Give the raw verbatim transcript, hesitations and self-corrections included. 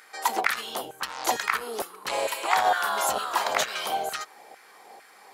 To the beat, to the groove. Let me see you on the track.